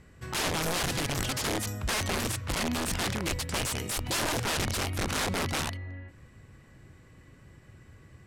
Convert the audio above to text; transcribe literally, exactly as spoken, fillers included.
Places.